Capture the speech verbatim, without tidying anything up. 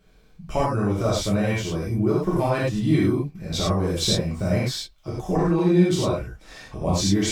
partner with us financially, we'll provide to you, as our way of saying thanks, a quarterly newsletter. Once a year